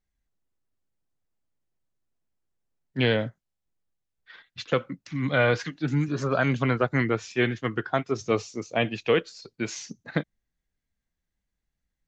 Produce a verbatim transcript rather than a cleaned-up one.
Ja, ja. Ich glaube, äh, es gibt, es ist es ist eine von den Sachen, das hier nicht mehr bekannt ist, dass es eigentlich Deutsch ist.